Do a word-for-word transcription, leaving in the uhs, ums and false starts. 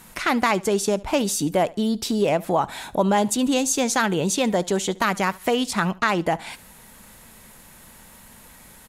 看待这些配息的 E T F 哦。我们今天线上连线的就是大家非常爱的